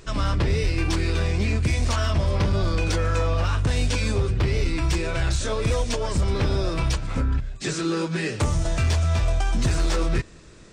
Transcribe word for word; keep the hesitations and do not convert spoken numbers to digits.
My big wheel and you can climb on up, girl. I think you a big deal. Now show your boy some love, just a little bit.